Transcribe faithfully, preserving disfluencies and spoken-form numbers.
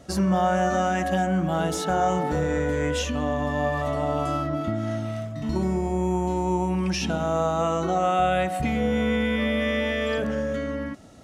is my light and my salvation. Whom shall I fear?